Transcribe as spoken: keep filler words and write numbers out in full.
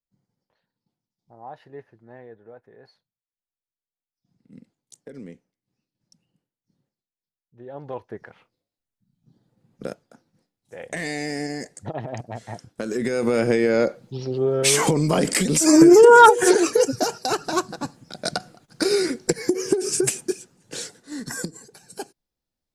ما معاش ليه في دماغي دلوقتي اسم. ارمي. دي اندرتيكر. لا. دايم. الإجابة هي شون مايكلز.